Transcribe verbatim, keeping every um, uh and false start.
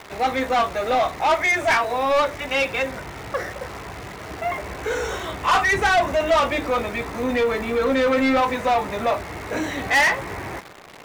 Officer of the law. Officer, oh, Finnegan. Officer of the law, because when you when you officer of the law. Eh?